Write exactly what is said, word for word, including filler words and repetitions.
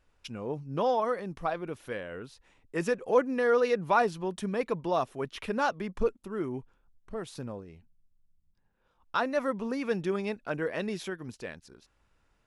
nor in private affairs is it ordinarily advisable to make a bluff which cannot be put through personally. I never believe in doing it under any circumstances.